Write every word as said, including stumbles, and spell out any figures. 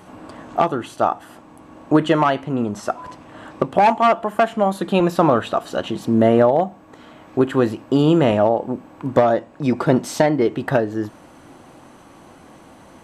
other stuff, which in my opinion sucked. The Palm Pilot Professional also came with some other stuff, such as mail, which was email, but you couldn't send it because